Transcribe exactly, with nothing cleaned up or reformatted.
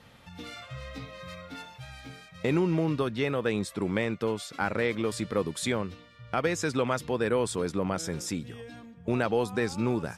En un mundo lleno de instrumentos, arreglos y producción, a veces lo más poderoso es lo más sencillo. Una voz desnuda,